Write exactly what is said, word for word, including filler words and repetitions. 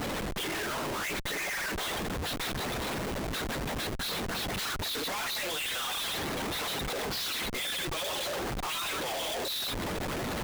Surprisingly enough, in both eyeballs,